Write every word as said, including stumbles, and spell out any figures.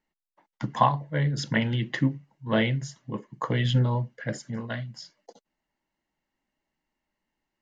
The parkway is mainly two lanes with occasional passing lanes.